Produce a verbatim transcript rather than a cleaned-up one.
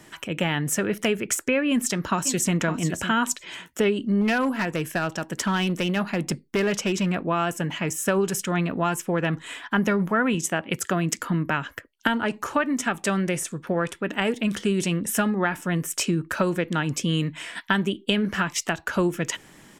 again. So if they've experienced imposter syndrome in the past, they know how they felt at the time. They know how debilitating it was and how soul destroying it was for them. And they're worried that it's going to come back. And I couldn't have done this report without including some reference to COVID nineteen and the impact that COVID